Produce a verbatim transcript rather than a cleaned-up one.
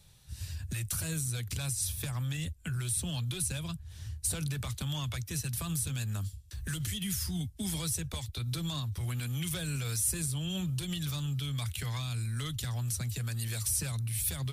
Les treize classes fermées le sont en Deux-Sèvres, seul département impacté cette fin de semaine. Le Puy du Fou ouvre ses portes demain pour une nouvelle saison. deux mille vingt-deux marquera le quarante-cinquième anniversaire du fer de